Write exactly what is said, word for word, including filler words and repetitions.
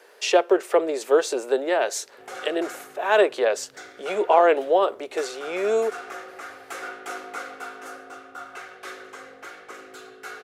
shepherd from these verses, then yes, an emphatic yes, you are in want because you